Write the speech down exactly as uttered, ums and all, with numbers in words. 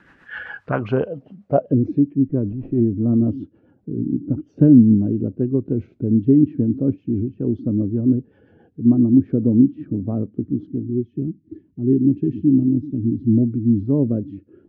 Także ta encyklika dzisiaj jest dla nas tak cenna i dlatego też ten Dzień Świętości Życia ustanowiony ma nam uświadomić wartość ludzkiego życia, ale jednocześnie ma nas tak zmobilizować